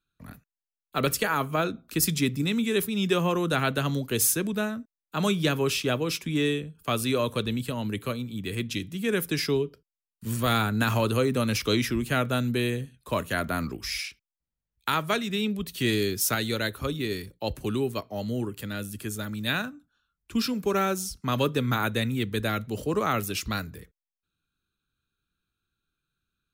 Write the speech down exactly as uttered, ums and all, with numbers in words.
البته که اول کسی جدی نمیگرفت این ایده ها رو، در حد همون قصه بودن، اما یواش یواش توی فضای آکادمیک آمریکا این ایده جدی گرفته شد و نهادهای دانشگاهی شروع کردن به کار کردن روش. اول ایده این بود که سیارک‌های آپولو و آمور که نزدیک زمینن توشون پر از مواد معدنی به درد بخور و ارزشمنده.